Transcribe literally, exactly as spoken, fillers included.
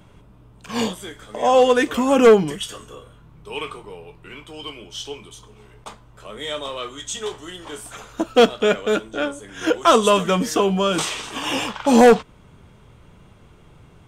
Oh, they caught him! I love them so much. Oh!